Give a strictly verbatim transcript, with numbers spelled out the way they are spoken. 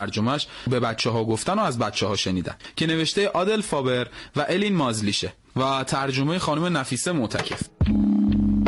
ترجمهش به بچه‌ها گفتن و از بچه‌ها شنیدن که نوشته آدل فابر و الین مازلیشه و ترجمه خانم نفیسه معتکف.